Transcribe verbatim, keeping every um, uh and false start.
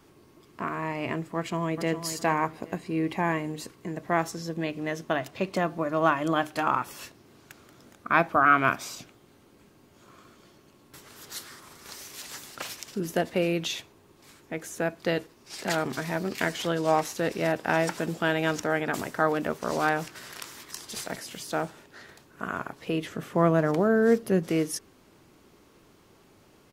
I unfortunately did stop a few times in the process of making this, but I picked up where the line left off. I promise. Lose that page. Accept it. Um, I haven't actually lost it yet. I've been planning on throwing it out my car window for a while. Just extra stuff. Uh, page for four-letter words. These